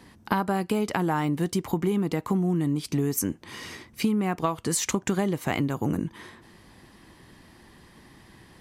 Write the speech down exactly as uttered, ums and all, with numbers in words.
Aber Geld allein wird die Probleme der Kommunen nicht lösen. Vielmehr braucht es strukturelle Veränderungen.